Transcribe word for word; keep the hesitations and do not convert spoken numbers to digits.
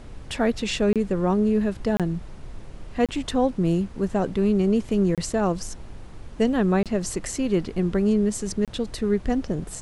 try to show you the wrong you have done. Had you told me, without doing anything yourselves, then I might have succeeded in bringing Missus Mitchell to repentance.